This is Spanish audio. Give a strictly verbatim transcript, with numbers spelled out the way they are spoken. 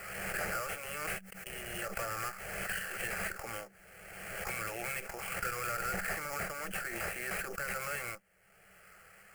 Estados Unidos y a Panamá, este, como, como lo único, pero la verdad es que sí me gusta mucho y sí estoy pensando en